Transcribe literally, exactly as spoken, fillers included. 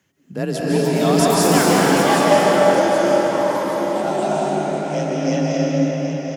That is really awesome.